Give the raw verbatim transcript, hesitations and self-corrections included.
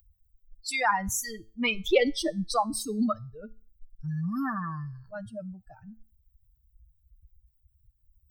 居然是每天全妆出门的啊，完全不敢。